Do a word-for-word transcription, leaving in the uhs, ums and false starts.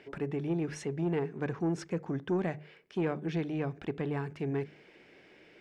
opredelili vsebine vrhunske kulture, ki jo želijo pripeljati med